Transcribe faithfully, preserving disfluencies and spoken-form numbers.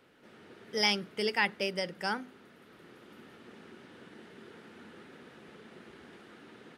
ലെങ്ത്തിൽ കട്ട് ചെയ്തെടുക്കാം.